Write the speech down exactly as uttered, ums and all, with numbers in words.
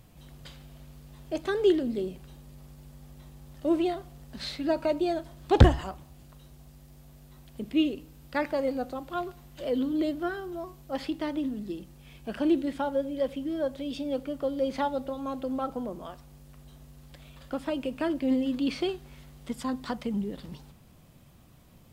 étendis-le lait. Reviens sur la cadienne, patata. Et puis, calca de la trampava, e lo levava a città di lui. E che lì beffava di la figura tricina che con lei stava tornato un baco mamma. Che fai che qualcuno gli disse, te sal patendurmi.